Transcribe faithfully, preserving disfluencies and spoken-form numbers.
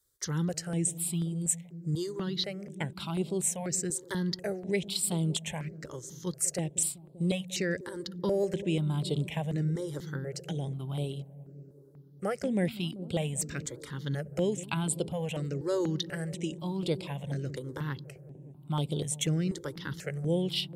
Dramatised scenes, new writing, archival sources, and a rich soundtrack of footsteps, nature, and all that we imagine Kavanagh may have heard along the way. Michael Murphy plays Patrick Kavanagh both as the poet on the road and the older Kavanagh looking back. Michael is joined by Catherine Walsh,